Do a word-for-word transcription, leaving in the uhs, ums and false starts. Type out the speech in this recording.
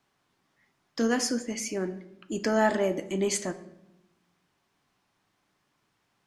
Toda sucesión y toda red en esta